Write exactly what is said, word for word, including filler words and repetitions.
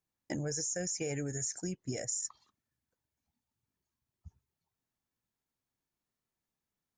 and was associated with Asclepius.